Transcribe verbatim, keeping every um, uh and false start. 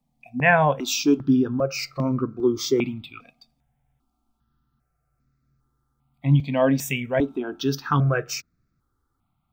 And now it should be a much stronger blue shading to it. And you can already see right there just how much